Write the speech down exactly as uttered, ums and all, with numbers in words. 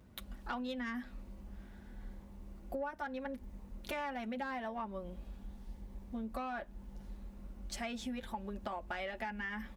เอางี้นะกูว่าตอนนี้มันแก้อะไรไม่ได้แล้วว่ะมึงมึงก็ใช้ชีวิตของมึงต่อไปแล้วกันนะ